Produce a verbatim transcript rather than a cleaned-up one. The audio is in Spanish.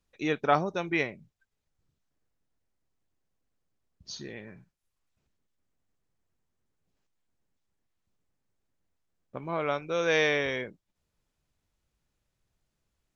Y el trabajo también. Sí. Estamos hablando de